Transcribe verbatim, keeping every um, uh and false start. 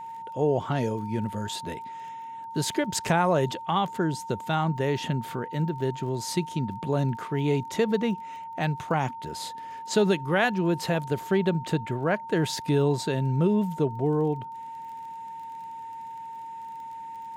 Ohio University. The Scripps College offers the foundation for individuals seeking to blend creativity and practice so that graduates have the freedom to direct their skills and move the world